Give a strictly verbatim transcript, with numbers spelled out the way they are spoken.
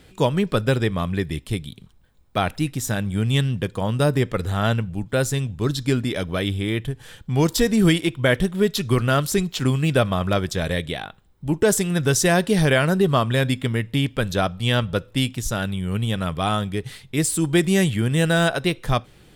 ਕੌਮੀ ਪੱਧਰ ਦੇ ਮਾਮਲੇ ਦੇਖੇਗੀ। ਭਾਰਤੀ ਕਿਸਾਨ ਯੂਨੀਅਨ ਡਕੌਂਦਾ ਦੇ ਪ੍ਰਧਾਨ ਬੂਟਾ ਸਿੰਘ ਬੁਰਜਗਿੱਲ ਦੀ ਅਗਵਾਈ ਹੇਠ ਮੋਰਚੇ ਦੀ ਹੋਈ ਇੱਕ ਬੈਠਕ ਵਿੱਚ ਗੁਰਨਾਮ ਸਿੰਘ ਚੜੂਨੀ ਦਾ ਮਾਮਲਾ ਵਿਚਾਰਿਆ ਗਿਆ। ਬੂਟਾ ਸਿੰਘ ਨੇ ਦੱਸਿਆ ਕਿ ਹਰਿਆਣਾ ਦੇ ਮਾਮਲਿਆਂ ਦੀ ਕਮੇਟੀ ਪੰਜਾਬ ਦੀਆਂ ਬੱਤੀ ਕਿਸਾਨ ਯੂਨੀਅਨਾਂ ਵਾਂਗ ਇਸ ਸੂਬੇ ਦੀਆਂ ਯੂਨੀਅਨਾਂ ਅਤੇ ਖਪ